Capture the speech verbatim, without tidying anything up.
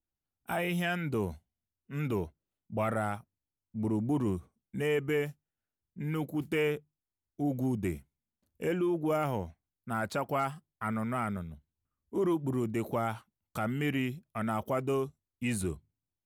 Ahịhịa ndụ ndụ gbara gburugburu n'ebe nnukwute ugwu dị. Elu ugwu ahụ na-achakwa anụnụ anụnụ. Urukpuru dịkwa ka mmiri ọ na-akwado izo.